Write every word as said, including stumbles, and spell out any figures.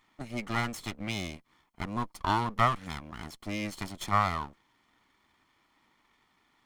He glanced at me, and looked all about him as pleased as a child.